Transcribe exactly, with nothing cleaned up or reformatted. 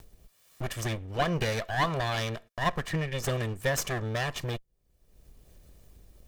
which was a one-day online Opportunity Zone investor matchmaking